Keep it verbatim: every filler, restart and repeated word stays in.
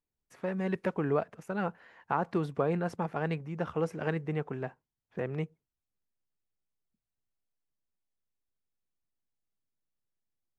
فاهم؟ هي اللي بتاكل الوقت اصلا. انا قعدت اسبوعين اسمع في اغاني جديده، خلاص الاغاني الدنيا كلها. فاهمني؟